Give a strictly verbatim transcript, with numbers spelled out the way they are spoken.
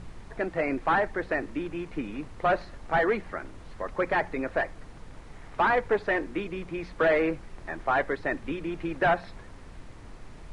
contain five percent D D T plus pyrethrins for quick-acting effect. five percent D D T spray and five percent D D T dust